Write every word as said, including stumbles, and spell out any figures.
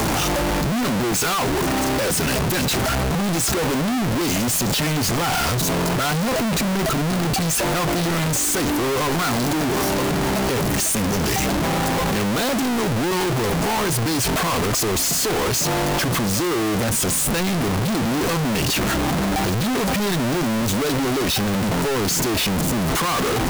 We embrace ours as an adventure. We discover new ways to change lives by helping to make communities healthier and safer around the world every single day. Imagine a world where forest-based products are sourced to preserve and sustain the beauty of nature. The European Union's regulation on deforestation-free product